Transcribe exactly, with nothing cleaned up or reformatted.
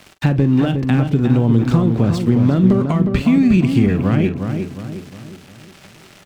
had been left after the Norman conquest. Remember our period here, right?